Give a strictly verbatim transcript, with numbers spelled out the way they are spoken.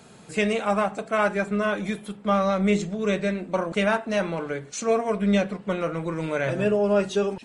Seni Azatlyk radiosyna yüz tutmaga mecbur eden bir sebäp näme boldy? Şular gör dünýä türkmenlerine gurulmagy. Men onu aýtjagym